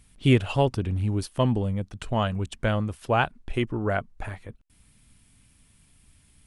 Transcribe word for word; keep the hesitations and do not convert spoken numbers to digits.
He had halted and he was fumbling at the twine which bound the flat, paper-wrapped packet.